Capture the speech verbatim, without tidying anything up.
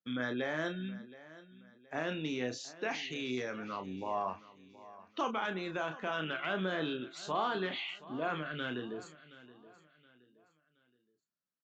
ملن أن يستحي من الله. طبعا إذا كان عمل صالح لا معنى للاستحياء.